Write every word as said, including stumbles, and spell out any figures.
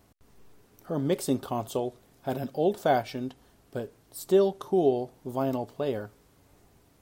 Her mixing console had an old-fashioned, but still cool, vinyl player.